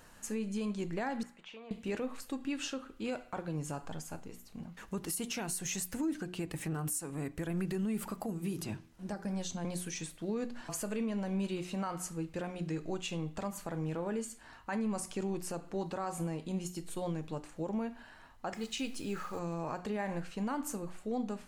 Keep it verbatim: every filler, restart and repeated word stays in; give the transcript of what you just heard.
свои деньги для обеспечения первых вступивших и организатора, соответственно. Вот сейчас существуют какие-то финансовые пирамиды, ну и в каком виде? Да, конечно, они существуют. В современном мире финансовые пирамиды очень трансформировались. Они маскируются под разные инвестиционные платформы. Отличить их от реальных финансовых фондов,